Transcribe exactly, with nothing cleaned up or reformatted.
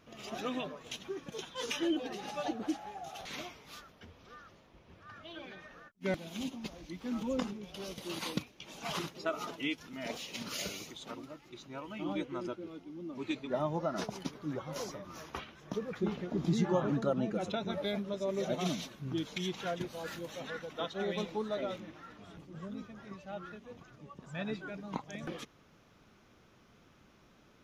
Sir एक मैं request करूंगा इस नहरों ना यूं नजर मुझे यहाँ होगा ना तो यहाँ से किसी को आप इनकार नहीं कर सकते। अच्छा सा टेंट लगा लो, ये तीस चालीस आदमियों का होगा, दस टेबल फुल लगा दो, डोनेशन के हिसाब से मैनेज करना चाहिए।